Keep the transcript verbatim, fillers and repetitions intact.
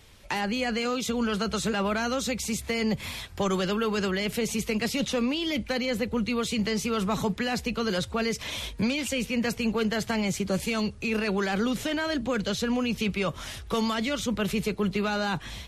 A día de hoy, según los datos elaborados, existen por doble u doble u efe, existen casi ocho mil hectáreas de cultivos intensivos bajo plástico, de las cuales mil seiscientos cincuenta están en situación irregular. Lucena del Puerto es el municipio con mayor superficie cultivada